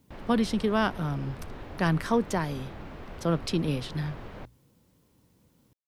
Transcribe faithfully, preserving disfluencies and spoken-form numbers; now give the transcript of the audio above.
เพราะดิฉันคิดว่าการเข้าใจสำหรับ teenage นะ